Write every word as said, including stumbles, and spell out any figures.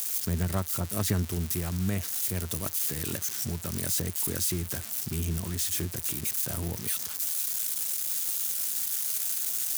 Meidän rakkaat asiantuntijamme kertovat teille muutamia seikkoja siitä, mihin olisi syytä kiinnittää huomiota.